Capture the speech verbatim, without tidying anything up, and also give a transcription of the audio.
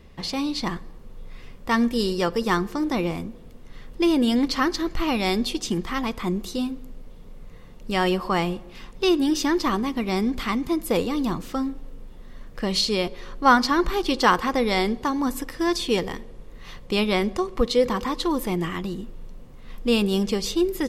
山上，当地有个养蜂的人，列宁常常派人去请他来谈天。有一回，列宁想找那个人谈谈怎样养蜂，可是往常派去找他的人到莫斯科去了，别人都不知道他住在哪里。列宁就亲自